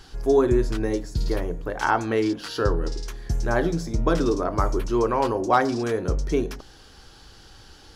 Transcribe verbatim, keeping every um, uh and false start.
for this next gameplay. I made sure of it. Now, as you can see, Buddy looks like Michael Jordan. I don't know why he wearing a pink